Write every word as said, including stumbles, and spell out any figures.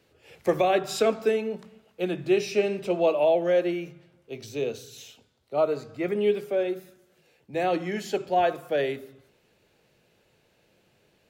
Provide something in addition to what already exists. God has given you the faith. Now you supply the faith